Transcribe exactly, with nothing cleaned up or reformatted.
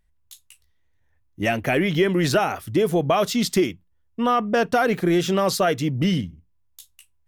Yankari Game Reserve dey for Bauchi State. Na better recreational site e be.